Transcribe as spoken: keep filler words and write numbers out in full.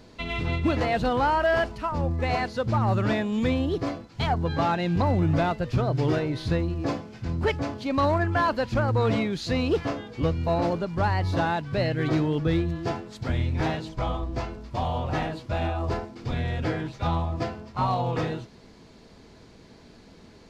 Well, there's a lot of talk that's a bothering me. Everybody moaning about the trouble they see. Quit you moaning about the trouble you see. Look for the bright side, better you'll be. Spring has sprung, fall has fell, winter's gone, all is